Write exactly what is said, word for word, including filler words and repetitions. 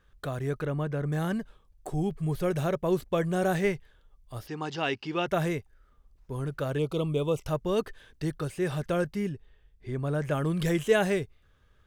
कार्यक्रमादरम्यान खूप मुसळधार पाऊस पडणार आहे असे माझ्या ऐकिवात आहे, पण कार्यक्रम व्यवस्थापक ते कसे हाताळतील हे मला जाणून घ्यायचे आहे.